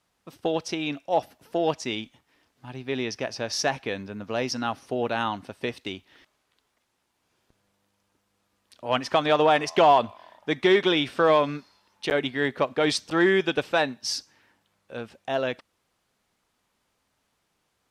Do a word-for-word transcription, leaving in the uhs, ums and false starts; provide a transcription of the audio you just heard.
fourteen off forty. Maddie Villiers gets her second, and the Blaze are now four down for fifty. Oh, and it's gone the other way, and it's gone. The googly from Jodie Grewcock goes through the defence of Ella